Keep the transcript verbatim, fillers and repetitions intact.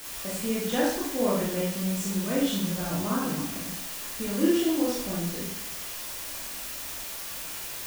As he had just before been making insinuations about lying on him, the allusion was pointed.